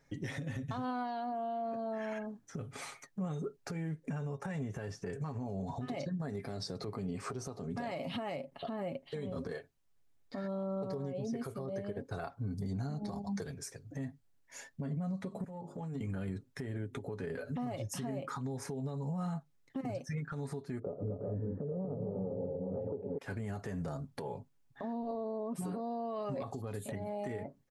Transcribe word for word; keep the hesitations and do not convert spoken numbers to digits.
ああ、そう。まあ、という、あの、タイに対して、まあもう本当、はい、チェンマイに関しては特にふるさとみたいな、はい、はい、強いので、はい、どうにかして関わってくれたら、いいですね。うん、いいなとは思ってるんですけどね。まあ、今のところ本人が言っているところで、はい、実現可能そうなのは、はい、実現可能そうというか、キャビンアテンダント、おー、すごい。憧れていて、